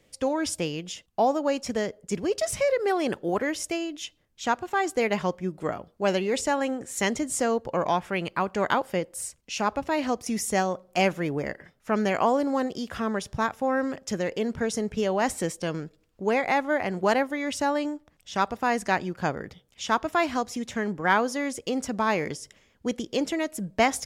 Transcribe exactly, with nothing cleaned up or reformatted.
store stage all the way to the, did we just hit a million orders stage? Shopify is there to help you grow. Whether you're selling scented soap or offering outdoor outfits, Shopify helps you sell everywhere. From their all-in-one e-commerce platform to their in-person P O S system, wherever and whatever you're selling, Shopify's got you covered. Shopify helps you turn browsers into buyers with the internet's best